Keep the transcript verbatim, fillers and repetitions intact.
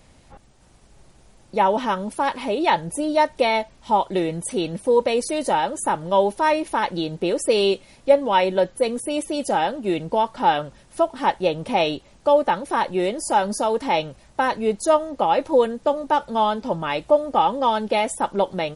遊行發起人之一嘅學聯前副秘書長岑敖暉發言表示，因為律政司司長袁國強覆核刑期，高等法院上訴庭八月中改判東北案同埋公港案嘅十六名